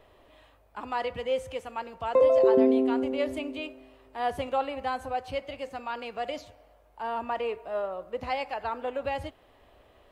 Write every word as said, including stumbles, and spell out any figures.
हमारे प्रदेश के सम्मानीय उपाध्यक्ष आदरणीय कांतिदेव सिंह जी, सिंगरौली विधानसभा क्षेत्र के सम्मानीय वरिष्ठ हमारे विधायक रामलल्लू बैस